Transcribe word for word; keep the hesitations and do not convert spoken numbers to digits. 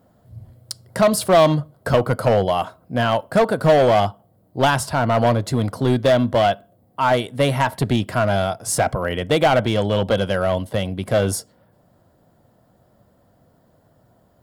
comes from Coca-Cola. Now, Coca-Cola, last time I wanted to include them, but I they have to be kind of separated. They got to be a little bit of their own thing because